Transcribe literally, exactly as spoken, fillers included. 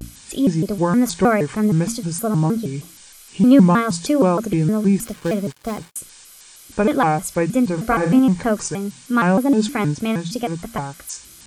It's easy to learn the story from the mischievous little monkey. He knew Miles too well to be in the least afraid of his pets. But at last, by dint of bribing and coaxing, Miles and his friends managed to get at the facts.